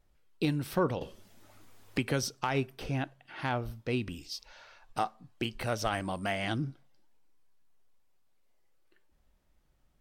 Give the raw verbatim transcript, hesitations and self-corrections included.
infertile because I can't have babies uh, because I'm a man.